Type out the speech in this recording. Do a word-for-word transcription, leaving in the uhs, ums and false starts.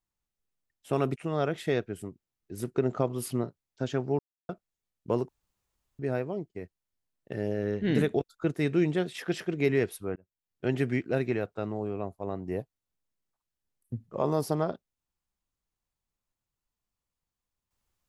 Sonra bütün olarak şey yapıyorsun. Zıpkının kablosunu taşa vur. Balık bir hayvan ki. Ee, Hmm. direkt o tıkırtıyı duyunca şıkır şıkır geliyor hepsi böyle. Önce büyükler geliyor hatta ne oluyor lan falan diye. Ondan sonra